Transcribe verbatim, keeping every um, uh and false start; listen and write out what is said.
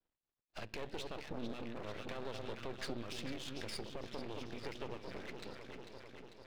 Aquest està format per arcades de totxo massís que suporten les bigues de la coberta.